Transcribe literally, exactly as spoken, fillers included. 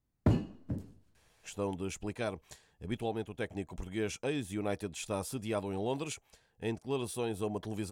Questão de explicar. Habitualmente o técnico português ex-United está sediado em Londres. Em declarações a uma televisão